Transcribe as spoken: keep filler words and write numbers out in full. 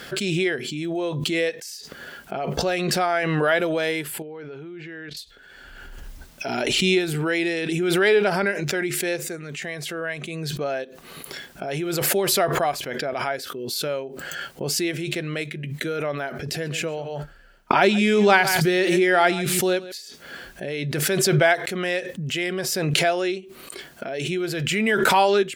Rookie here, he will get uh, playing time right away for the Hoosiers. Uh, he is rated. He was rated one hundred thirty-fifth in the transfer rankings, but uh, he was a four-star prospect out of high school. So we'll see if he can make it good on that potential. I U last, last bit here. I U flipped a defensive back commit, Jamison Kelly. Uh, he was a junior college